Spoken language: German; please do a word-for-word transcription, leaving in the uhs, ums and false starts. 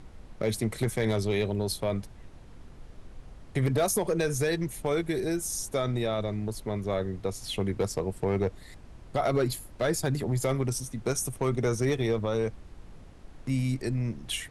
Weil ich den Cliffhanger so ehrenlos fand. Wenn das noch in derselben Folge ist, dann ja, dann muss man sagen, das ist schon die bessere Folge. Aber ich weiß halt nicht, ob ich sagen würde, das ist die beste Folge der Serie, weil die in